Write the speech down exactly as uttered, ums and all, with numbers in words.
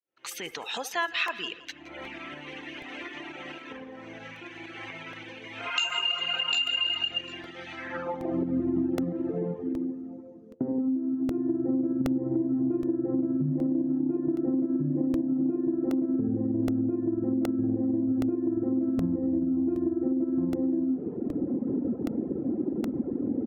قصيتو حسام حبيب.